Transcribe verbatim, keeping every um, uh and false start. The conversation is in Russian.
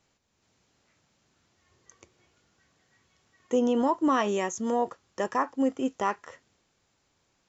ты не мог майя смог да как мы и так